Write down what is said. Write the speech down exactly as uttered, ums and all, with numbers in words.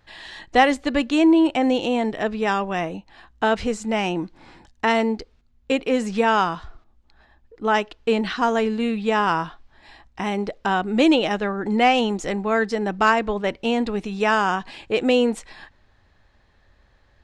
That is the beginning and the end of Yahweh, of his name. And it is Yah, like in Hallelujah, and uh, many other names and words in the Bible that end with Yah. It means